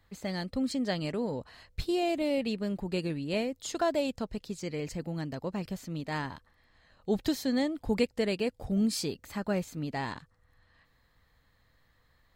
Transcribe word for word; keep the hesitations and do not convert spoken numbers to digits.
발생한 통신장애로 피해를 입은 고객을 위해 추가 데이터 패키지를 제공한다고 밝혔습니다. 옵투스는 고객들에게 공식 사과했습니다.